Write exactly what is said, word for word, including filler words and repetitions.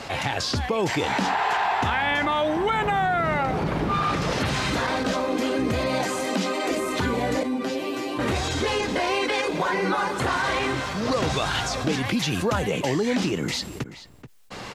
has spoken. I am a winner! My loneliness is killing me. Kiss me, baby, one more time. Robots, rated P G, Friday, only in theaters.